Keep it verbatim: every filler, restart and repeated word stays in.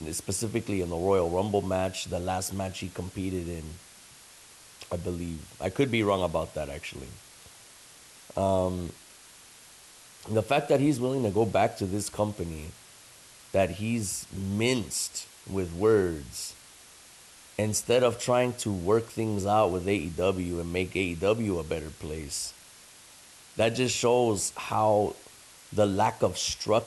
specifically in the Royal Rumble match, the last match he competed in, I believe. I could be wrong about that, actually. Um, the fact that he's willing to go back to this company that he's minced with words, instead of trying to work things out with A E W and make A E W a better place, that just shows how the lack of structure